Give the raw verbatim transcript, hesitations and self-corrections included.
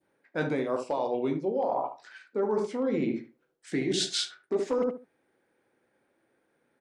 and they are following the law. There were three feasts. The first